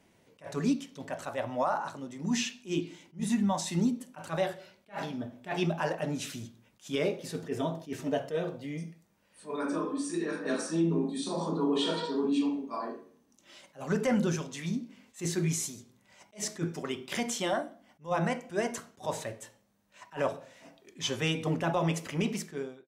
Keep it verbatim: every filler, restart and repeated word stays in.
catholiques, donc à travers moi, Arnaud Dumouche, et musulmans sunnites à travers Karim, Karim Al-Hanifi, qui est, qui se présente, qui est fondateur du... Fondateur du C R R C, donc du Centre de recherche des religions comparées. Alors le thème d'aujourd'hui, c'est celui-ci. Est-ce que pour les chrétiens, Mohammed peut être prophète? Alors, je vais donc d'abord m'exprimer, puisque